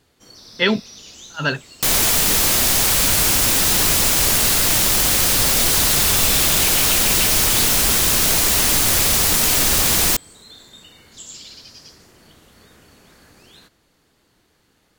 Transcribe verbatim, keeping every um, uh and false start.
Es un... Ah, dale.